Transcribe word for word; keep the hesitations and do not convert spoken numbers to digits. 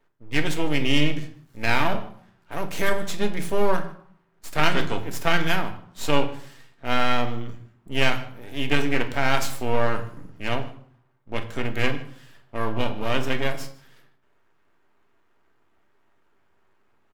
give us what we need now. I don't care what you did before. It's time. Critical. It's time now. So, um, yeah, he doesn't get a pass for, you know, what could have been or what was, I guess.